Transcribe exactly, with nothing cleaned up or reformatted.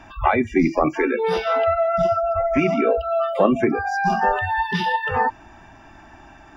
I-Free von Philips. Video von Philips.